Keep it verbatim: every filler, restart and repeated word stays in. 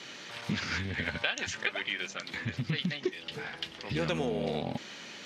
誰ですか、ブリードさんって。絶対いないんだよな。いやでも